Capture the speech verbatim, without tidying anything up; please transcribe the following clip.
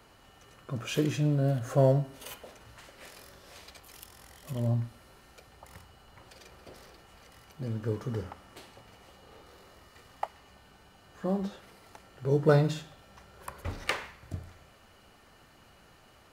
compensation uh, foam. Another one. Then we go to the front, the bow planes.